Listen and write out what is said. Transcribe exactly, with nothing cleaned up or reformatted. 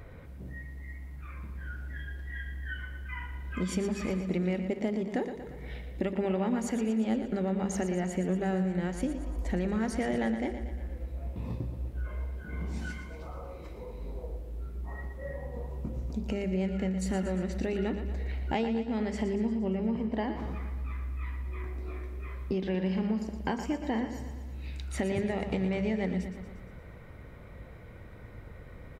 Hicimos el primer petalito, pero como lo vamos a hacer lineal, no vamos a salir hacia los lados ni nada así. Salimos hacia adelante. Y quede bien tensado nuestro hilo. Ahí mismo donde salimos volvemos a entrar y regresamos hacia atrás, saliendo en medio de nuestro